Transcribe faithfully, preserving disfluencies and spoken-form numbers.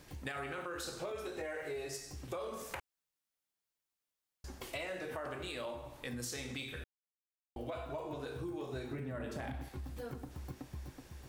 Now remember, suppose that there is both and a carbonyl in the same beaker. What, what will the, who will the Grignard attack? The